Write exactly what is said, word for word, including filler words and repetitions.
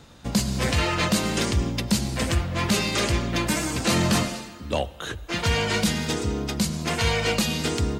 Doc.